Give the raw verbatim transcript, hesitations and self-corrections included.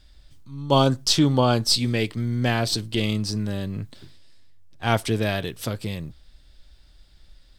month, two months, you make massive gains, and then after that, it fucking